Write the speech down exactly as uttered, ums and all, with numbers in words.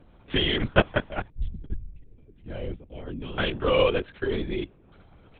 Team. This guy is R nine, bro. That's crazy.